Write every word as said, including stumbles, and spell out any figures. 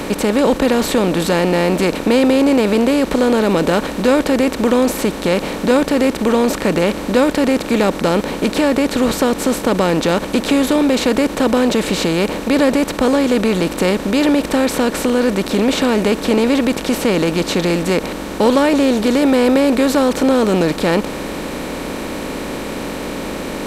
ve operasyon düzenlendi. M M'nin evinde yapılan aramada dört adet bronz sikke, dört adet bronz kadeh, dört adet gülabdan, iki adet ruhsatsız tabanca, iki yüz on beş adet tabanca fişeği, bir adet pala ile birlikte bir miktar saksıları dikilmiş halde kenevir bitkisi ele geçirildi. Olayla ilgili M M gözaltına alınırken